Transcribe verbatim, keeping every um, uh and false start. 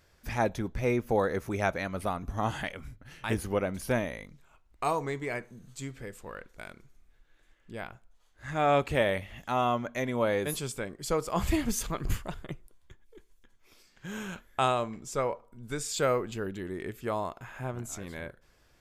had to pay for if we have Amazon Prime, I, is what I'm saying. Oh, maybe I do pay for it then. Yeah. Okay. Um. Anyways. Interesting. So it's on Amazon Prime. um. So this show, Jury Duty, if y'all haven't seen it,